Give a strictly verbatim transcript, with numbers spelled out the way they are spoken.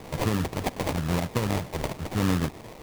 sociales, migratorias, por cuestiones de